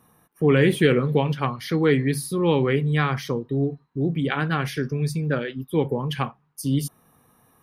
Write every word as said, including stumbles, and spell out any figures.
普雷雪伦广场是位于斯洛维尼亚首都卢比安纳市中心的一座广场，即